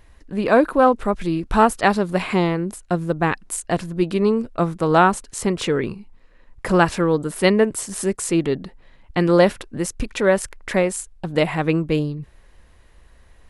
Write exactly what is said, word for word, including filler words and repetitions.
The Oakwell property passed out of the hands of the Batts at the beginning of the last century. Collateral descendants succeeded, and left this picturesque trace of their having been.